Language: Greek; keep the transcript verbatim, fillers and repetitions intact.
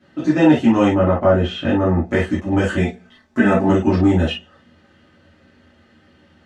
ότι δεν έχει νόημα να πάρεις έναν παίχτη που μέχρι πριν από μερικούς μήνες